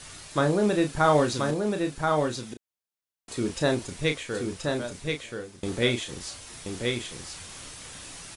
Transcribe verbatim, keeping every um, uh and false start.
My limited powers, my limited powers of the to attempt the picture, to attempt the picture of impatience, impatience.